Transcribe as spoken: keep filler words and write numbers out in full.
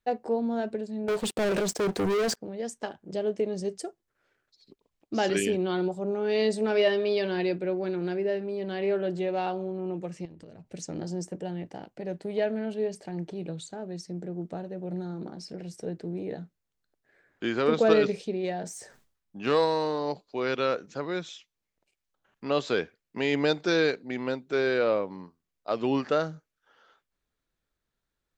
cómoda, pero sin ojos para el resto de tu vida, es como ya está, ya lo tienes hecho. Vale, sí, Sí, no, a lo mejor no es una vida de millonario, pero bueno, una vida de millonario lo lleva un uno por ciento de las personas en este planeta, pero tú ya al menos vives tranquilo, ¿sabes? Sin preocuparte por nada más el resto de tu vida. y ¿Tú sabes, cuál Esto es- elegirías? yo fuera, ¿sabes? No sé, mi mente, mi mente um, adulta